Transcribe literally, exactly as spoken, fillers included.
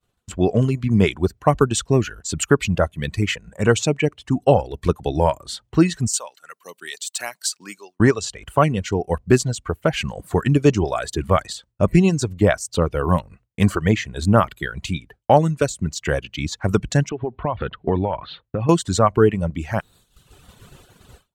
will only be made with proper disclosure, subscription documentation, and are subject to all applicable laws. Please consult an appropriate tax, legal, real estate, financial, or business professional for individualized advice. Opinions of guests are their own. Information is not guaranteed. All investment strategies have the potential for profit or loss. The host is operating on behalf